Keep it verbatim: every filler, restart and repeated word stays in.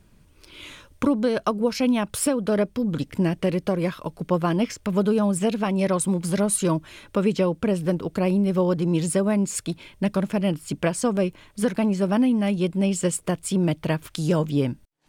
Próby ogłoszenia pseudorepublik na terytoriach okupowanych spowodują zerwanie rozmów z Rosją, powiedział prezydent Ukrainy Wołodymyr Zełenski na konferencji prasowej zorganizowanej na jednej ze stacji metra w Kijowie.